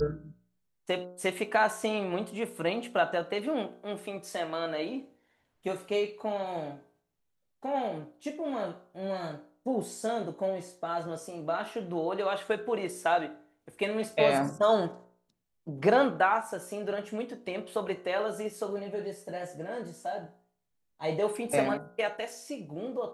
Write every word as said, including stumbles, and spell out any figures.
Você ficar assim, muito de frente pra tela. Teve um, um fim de semana aí que eu fiquei com, com tipo uma, uma pulsando com um espasmo assim embaixo do olho. Eu acho que foi por isso, sabe? Eu fiquei numa É, exposição grandaça assim durante muito tempo sobre telas e sobre o nível de estresse grande, sabe? Aí deu fim de semana, é. fiquei até segunda ou